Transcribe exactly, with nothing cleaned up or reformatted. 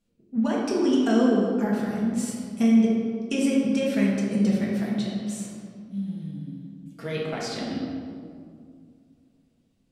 What do we owe our friends? And is it different in different friendships? Hmm. Great question.